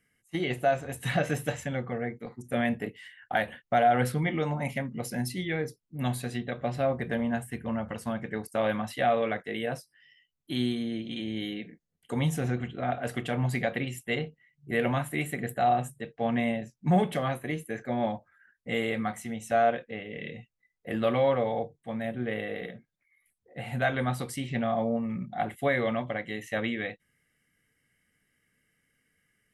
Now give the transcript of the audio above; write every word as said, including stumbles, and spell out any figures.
Sí, estás, estás, estás en lo correcto, justamente. A ver, para resumirlo en un ejemplo sencillo, es, no sé si te ha pasado que terminaste con una persona que te gustaba demasiado, la querías, y, y comienzas a escuchar, a escuchar música triste, y de lo más triste que estabas, te pones mucho más triste. Es como eh, maximizar eh, el dolor o ponerle, eh, darle más oxígeno a un, al fuego, ¿no? Para que se avive.